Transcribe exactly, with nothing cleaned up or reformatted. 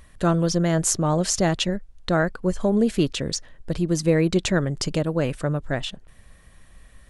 Don was a man small of stature, dark, with homely features, but he was very determined to get away from oppression.